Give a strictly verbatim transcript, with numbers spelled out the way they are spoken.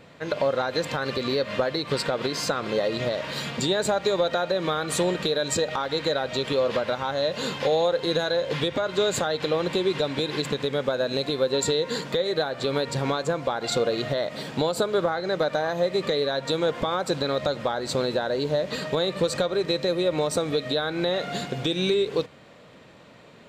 और राजस्थान के लिए बड़ी खुशखबरी सामने आई है। जी हां साथियों, बता दें मानसून केरल से आगे के राज्यों की ओर बढ़ रहा है और इधर विपर जो साइक्लोन की भी गंभीर स्थिति में बदलने की वजह से कई राज्यों में झमाझम बारिश हो रही है। मौसम विभाग ने बताया है कि कई राज्यों में पाँच दिनों तक बारिश होने जा रही है। वहीं खुशखबरी देते हुए मौसम विज्ञान ने दिल्ली